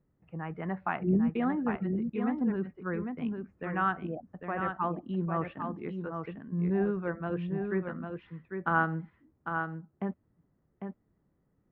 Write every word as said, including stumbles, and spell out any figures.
can identify it. Can feelings are you're meant to move through things. They're not. That's why they're called emotions. You're supposed to move or motion through them. Um, um, and